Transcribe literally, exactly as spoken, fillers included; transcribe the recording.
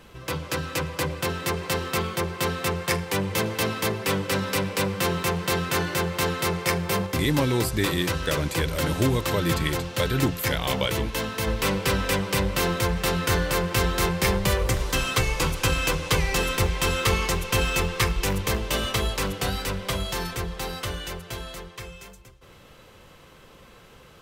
GEMALOS punkt de garantiert eine hohe Qualität bei der Loopverarbeitung.